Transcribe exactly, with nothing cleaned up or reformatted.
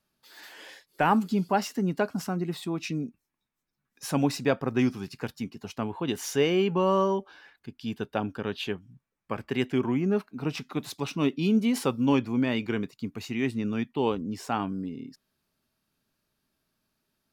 Там в геймпассе-то не так, на самом деле, все очень само себя продают, вот эти картинки. То, что там выходит Сейбл, какие-то там, короче, портреты руинов. Короче, какое-то сплошное инди с одной-двумя играми такими посерьезнее, но и то не самыми